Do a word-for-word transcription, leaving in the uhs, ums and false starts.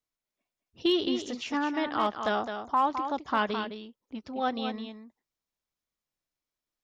He is the chairman of the political party Lithuanian